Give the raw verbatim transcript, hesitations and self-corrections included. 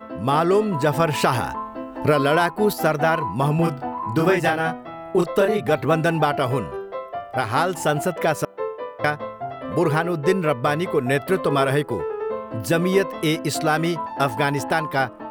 मालोम जफर शाह र लडाकु सरदार महमुद दुवैजना उत्तरी गठबन्धनबाट हुन् र हाल संसदका सदस्य बुर्हानुद्दिन रब्बानीको नेतृत्वमा रहेको जमियत ए इस्लामी अफगानिस्तानका